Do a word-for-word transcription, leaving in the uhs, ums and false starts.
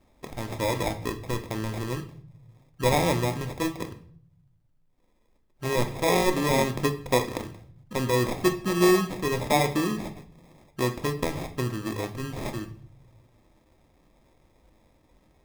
Han förde avslut tillfällen. Det här är med stoppen. We are proud we are in Cape Portland, and those fifty moves to the southeast will take us into the open sea.